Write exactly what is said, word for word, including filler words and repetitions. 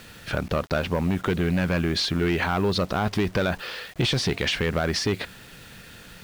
fenntartásban működő nevelőszülői hálózat átvétele és a székesfehérvári szék